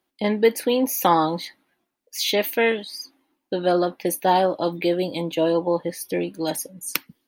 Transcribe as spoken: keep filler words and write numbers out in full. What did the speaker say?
In between songs, Schiffer developed his style of giving enjoyable history lessons.